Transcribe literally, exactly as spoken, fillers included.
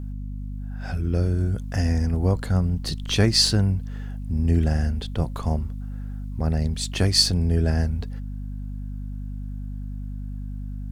Hello and welcome to jason newland dot com. My name's Jason Newland